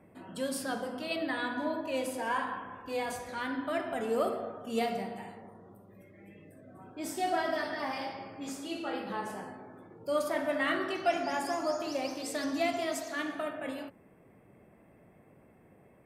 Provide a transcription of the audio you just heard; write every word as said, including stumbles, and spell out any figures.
जो सबके नामों के साथ के स्थान पर प्रयोग किया जाता है। इसके बाद आता है इसकी परिभाषा। तो सर्वनाम की परिभाषा होती है कि संज्ञा के स्थान पर प्रयोग